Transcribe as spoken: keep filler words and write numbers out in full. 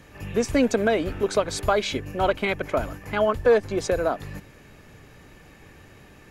This thing to me looks like a spaceship, not a camper trailer. How on earth do you set it up?